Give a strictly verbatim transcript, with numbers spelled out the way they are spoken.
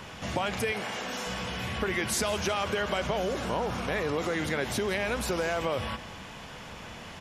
Bunting. Pretty good sell job there by Bo. Oh, man, it looked like he was going to two-hand him, so they have a